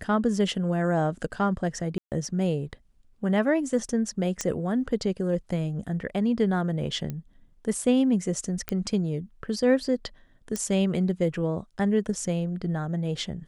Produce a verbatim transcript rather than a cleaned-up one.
composition whereof the complex idea is made. Whenever existence makes it one particular thing under any denomination, the same existence continued preserves it the same individual under the same denomination.